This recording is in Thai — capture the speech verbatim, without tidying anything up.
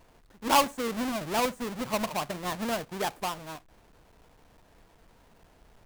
เล่าซีนให้หน่อยเล่าซีนที่เขามาขอแต่งงานให้หน่อยกูอยากฟังอะ